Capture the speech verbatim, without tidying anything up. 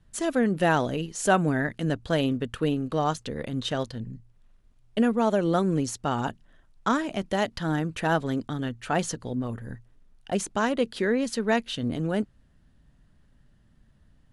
Severn Valley, somewhere in the plain between Gloucester and Shelton. In a rather lonely spot, I at that time traveling on a tricycle motor, I spied a curious erection and went